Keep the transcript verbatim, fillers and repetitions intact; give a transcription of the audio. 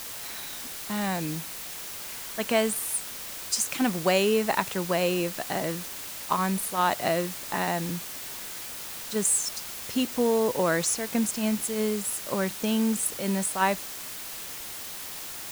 um, like as just kind of wave after wave of onslaught of um, just people or circumstances or things in this life